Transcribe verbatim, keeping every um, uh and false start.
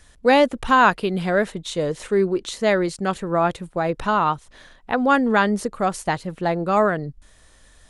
Rathe Park in Herefordshire, through which there is not a right-of-way path, and one runs across that of Llangorren.